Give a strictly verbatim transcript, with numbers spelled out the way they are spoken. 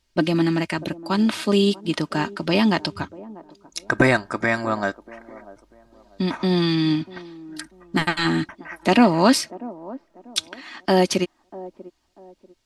bagaimana mereka berkonflik gitu Kak. Kebayang nggak tuh Kak? Kebayang, kebayang banget. Mm-mm. Nah, terus uh, cerita